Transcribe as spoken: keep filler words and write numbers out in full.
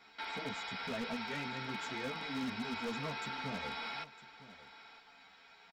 Forced to play a game in which the only rule was not to play.